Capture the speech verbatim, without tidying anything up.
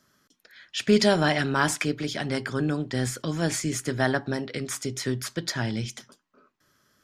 Später war er maßgeblich an der Gründung des Overseas Development Institutes beteiligt.